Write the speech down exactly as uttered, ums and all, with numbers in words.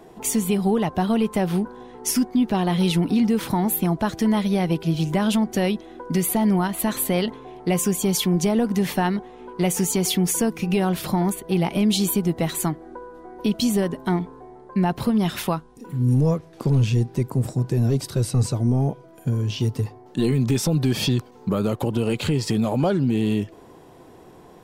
X zéro, la parole est à vous, soutenu par la région Île-de-France et en partenariat avec les villes d'Argenteuil, de Sannois, Sarcelles, l'association Dialogue de Femmes, l'association S O C Girl France et la M J C de Persan. Épisode un. Ma première fois. Moi, quand j'ai été confronté à Henrik, très sincèrement, euh, j'y étais. Il y a eu une descente de filles. Bah, d'accord de récré, c'est normal, mais